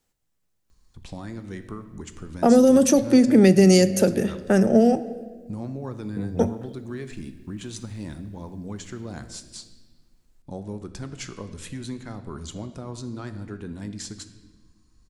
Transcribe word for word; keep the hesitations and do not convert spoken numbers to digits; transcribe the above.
Aralama çok büyük bir medeniyet tabii. Yani o no more than an intolerable degree of heat reaches the hand while the moisture lasts. Although the temperature of the fusing copper is one thousand nine hundred ninety-six